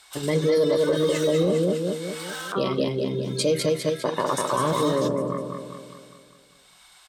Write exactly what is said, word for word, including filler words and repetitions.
المجد يغلى كل شوية. يعني يعني يعني شايف شايف شايف أسعار